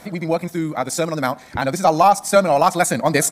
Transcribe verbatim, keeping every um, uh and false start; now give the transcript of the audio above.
We've been working through uh, the Sermon on the Mount, and uh, this is our last sermon, our last lesson on this.